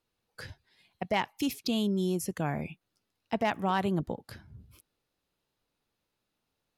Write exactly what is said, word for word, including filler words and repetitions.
about fifteen years ago about writing a book.